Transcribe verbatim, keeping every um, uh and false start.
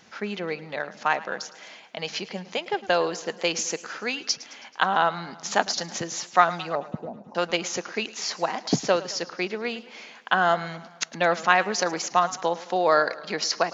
secretory nerve fibers. And if you can think of those, that they secrete um, substances from your skin. So they secrete sweat. So the secretory um, nerve fibers are responsible for your sweat